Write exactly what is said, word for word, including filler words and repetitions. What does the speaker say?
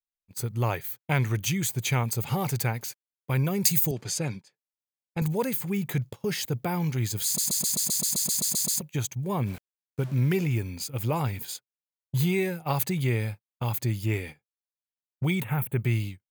at life and reduce the chance of heart attacks by ninety-four percent. And what if we could push the boundaries of not just one, but millions of lives, year after year after year? We'd have to be